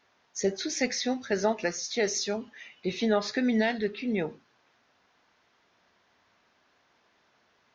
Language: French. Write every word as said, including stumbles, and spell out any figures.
Cette sous-section présente la situation des finances communales de Cugnaux.